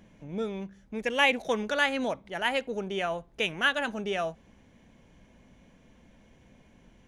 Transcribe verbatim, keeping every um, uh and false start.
มึงมึงจะไล่ทุกคนมึงก็ไล่ให้หมดอย่าไล่ให้กูคนเดียวเก่งมากก็ทำคนเดียว